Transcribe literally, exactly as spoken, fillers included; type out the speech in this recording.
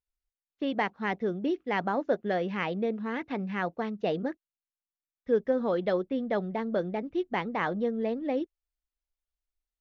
Phi Bạc Hòa Thượng biết là báu vật lợi hại nên hóa thành hào quang chạy mất. Thừa cơ hội Đậu Tiên Đồng đang bận đánh Thiết Bản đạo nhân lén lấy